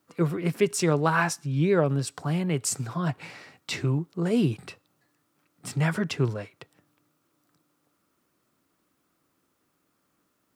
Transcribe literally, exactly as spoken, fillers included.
if it's your last year on this planet, it's not too late. It's never too late.